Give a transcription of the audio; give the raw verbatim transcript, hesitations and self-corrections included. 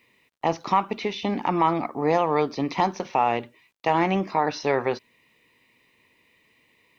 As competition among railroads intensified, dining car service